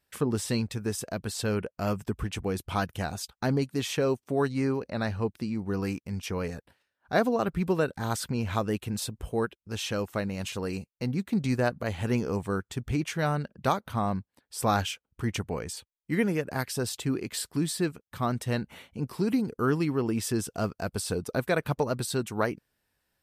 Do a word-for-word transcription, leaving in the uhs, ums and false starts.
for listening to this episode of the Preacher Boys podcast. I make this show for you, and I hope that you really enjoy it. I have a lot of people that ask me how they can support the show financially, and you can do that by heading over to patreon.com slash preacherboys. You're going to get access to exclusive content, including early releases of episodes. I've got a couple episodes right